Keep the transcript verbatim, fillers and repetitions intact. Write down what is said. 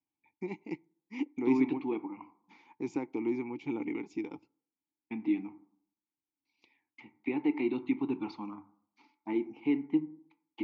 Lo hice Tuviste tu mucho. época. Exacto, lo hice mucho en la universidad. Entiendo. Fíjate que hay dos tipos de personas. Hay gente